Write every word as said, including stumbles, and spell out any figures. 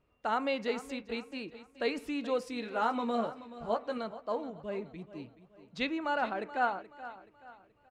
तामे जैसी प्रीति तैसी जो श्री राम होत न तौ भय भीति। जेवी मारा हाडका